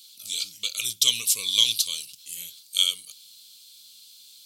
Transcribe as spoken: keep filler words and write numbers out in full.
Yeah, but, and he's dominant for a long time. Yeah. Um,